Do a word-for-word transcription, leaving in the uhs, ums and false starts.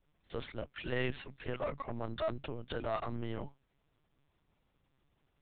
estas la plej supera komandanto de la armeo.